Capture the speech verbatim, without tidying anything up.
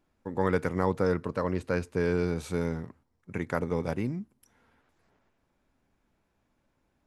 con, con el Eternauta, el protagonista este es eh, Ricardo Darín.